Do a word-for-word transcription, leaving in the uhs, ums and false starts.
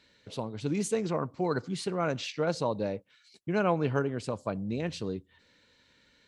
longer. So these things are important. If you sit around and stress all day, you're not only hurting yourself financially,